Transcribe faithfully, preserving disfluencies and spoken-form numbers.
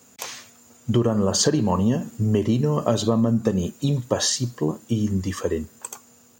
Durant la cerimònia, Merino es va mantenir impassible i indiferent.